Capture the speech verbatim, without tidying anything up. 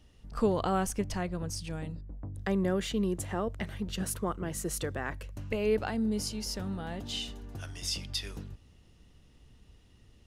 Cool, I'll ask if Taiga wants to join. I know she needs help, and I just want my sister back. Babe, I miss you so much. I miss you too.